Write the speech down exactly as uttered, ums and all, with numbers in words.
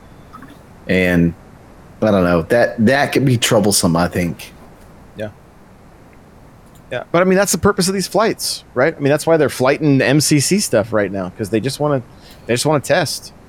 And I don't know, that that could be troublesome, I think. Yeah. Yeah. But I mean, that's the purpose of these flights, right? I mean, that's why they're flighting M C C stuff right now, because they just want to they just want to test.